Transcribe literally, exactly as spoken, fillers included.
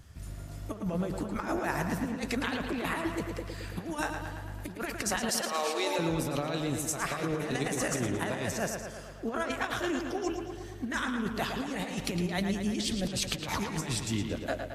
ربما يكون معه عدد، لكن على كل حال هو يركز على أساس الوزراء اللي استقالوا على أساس على أساس ورأي آخر يقول نعمل تحوير هيكلي، يعني يشمل أشكال حكم جديدة.